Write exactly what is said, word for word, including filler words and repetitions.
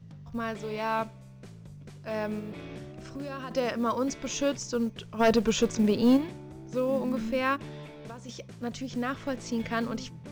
Mal so, ja, ähm, früher hat er immer uns beschützt und heute beschützen wir ihn, so mhm. ungefähr. Was ich natürlich nachvollziehen kann und ich